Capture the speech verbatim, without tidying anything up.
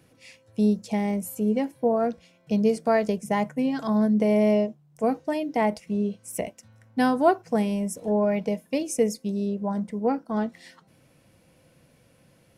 We can see the fork in this part exactly on the work plane that we set. Now work planes or the faces we want to work on